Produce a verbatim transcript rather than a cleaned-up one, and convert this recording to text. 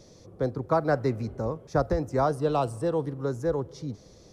Pentru carnea de vită, și atenție, azi e la zero virgulă zero cinci.